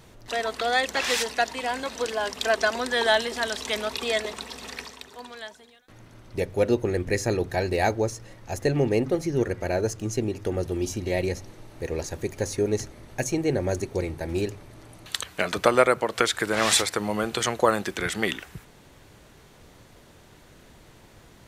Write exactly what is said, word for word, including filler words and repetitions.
Pero toda esta que se está tirando, pues la tratamos de darles a los que no tienen, como la señora. De acuerdo con la empresa local de aguas, hasta el momento han sido reparadas quince mil tomas domiciliarias, pero las afectaciones ascienden a más de cuarenta mil. El total de reportes que tenemos hasta este momento son cuarenta y tres mil.